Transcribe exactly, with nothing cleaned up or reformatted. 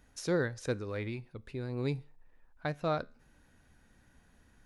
"Sir," said the lady, appealingly, "I thought